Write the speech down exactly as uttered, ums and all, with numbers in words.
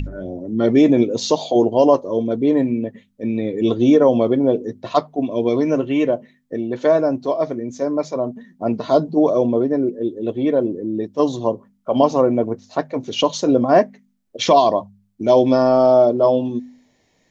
آه، ما بين الصح والغلط، او ما بين ان ان الغيره وما بين التحكم، او ما بين الغيره اللي فعلا توقف الانسان مثلا عند حده، او ما بين ال- ال- الغيره اللي تظهر كمظهر انك بتتحكم في الشخص اللي معاك. شعره. لو ما لو